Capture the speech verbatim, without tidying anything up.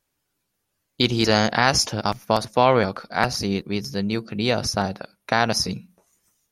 It is an ester of phosphoric acid with the nucleoside guanosine.